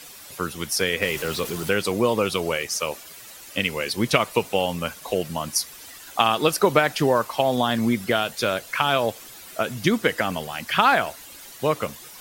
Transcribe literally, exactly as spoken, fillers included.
would say, hey, there's a, there's a will, there's a way. So anyways, we talk football in the cold months. Uh, let's go back to our call line. We've got uh, Kyle uh, Dupik on the line. Kyle, welcome.